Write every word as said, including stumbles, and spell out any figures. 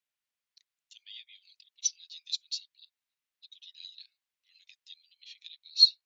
També hi havia un altre personatge indispensable, la cotilleira, però en aquest tema no m'hi ficaré pas.